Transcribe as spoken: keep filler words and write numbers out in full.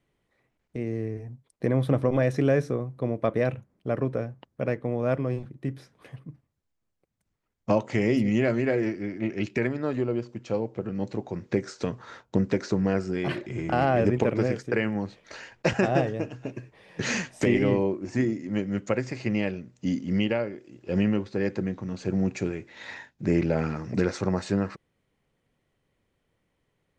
Eh, tenemos una forma de decirle a eso, como papear la ruta para acomodarnos y tips. Ok, mira, mira, e- e- el, el término yo lo había escuchado, pero en otro contexto, contexto más de eh, Ah, de deportes internet, sí. extremos. Ah, ya. Sí, Pero sí, me, me parece genial. Y, y mira, a mí me gustaría también conocer mucho de, de la, de las formaciones